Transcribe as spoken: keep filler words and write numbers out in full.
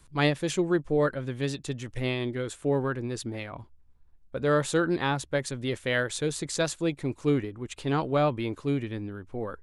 My official report of the visit to Japan goes forward in this mail, but there are certain aspects of the affair so successfully concluded which cannot well be included in the report.